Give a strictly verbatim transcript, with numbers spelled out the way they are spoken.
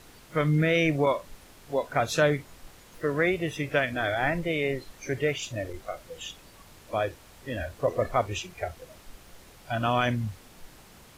for me, what what comes. So, for readers who don't know, Andy is traditionally published by, you know, proper publishing company, and I'm